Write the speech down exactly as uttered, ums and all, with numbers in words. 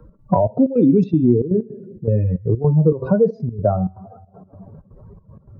어, 꿈을 이루시길 네, 응원하도록 하겠습니다.